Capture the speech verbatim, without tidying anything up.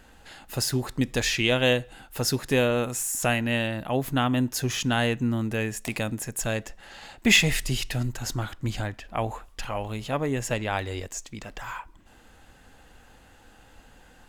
versucht mit der Schere, versucht er seine Aufnahmen zu schneiden und er ist die ganze Zeit beschäftigt und das macht mich halt auch traurig. Aber ihr seid ja alle jetzt wieder da.